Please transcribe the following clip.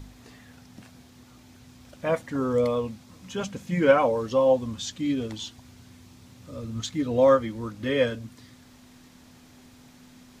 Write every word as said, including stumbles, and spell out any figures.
After uh, just a few hours, all the mosquitoes, uh, the mosquito larvae were dead.